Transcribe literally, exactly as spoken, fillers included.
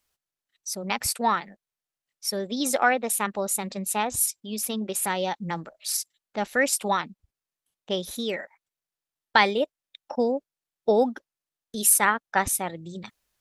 So next one. So these are the sample sentences using Bisaya numbers. The first one. Okay, here. Palit ko og isa ka sardina.